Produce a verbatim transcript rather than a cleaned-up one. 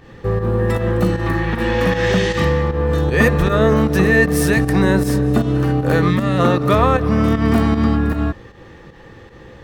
A blunted sickness in my garden.